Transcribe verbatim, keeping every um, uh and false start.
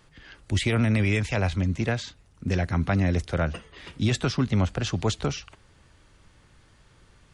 pusieron en evidencia las mentiras de la campaña electoral. Y estos últimos presupuestos